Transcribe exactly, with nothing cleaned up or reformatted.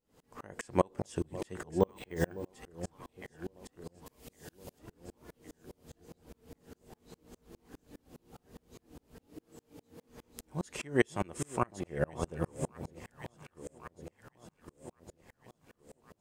Cracks them open so we can take a look here. I was curious on the front here whether